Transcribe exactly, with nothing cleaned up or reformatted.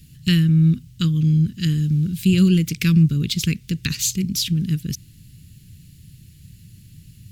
um, on um, viola da gamba, which is like the best instrument ever.